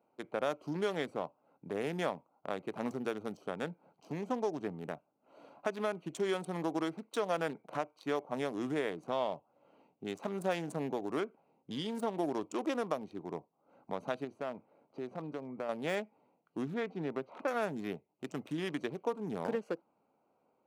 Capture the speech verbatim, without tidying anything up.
에 따라 두 명에서 네 명 이렇게 당선자를 선출하는 중선거구제입니다. 하지만 기초의원 선거구를 획정하는 각 지역 광역의회에서 이 삼, 사인 선거구를 이 인 선거구로 쪼개는 방식으로 뭐 사실상 제삼 정당의 의회 진입을 차단하는 일이 좀 비일비재했거든요. 그래서